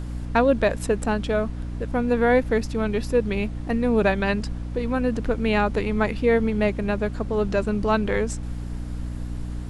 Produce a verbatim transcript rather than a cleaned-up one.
"I would bet," said Sancho, "that from the very first you understood me, and knew what I meant, but you wanted to put me out that you might hear me make another couple of dozen blunders."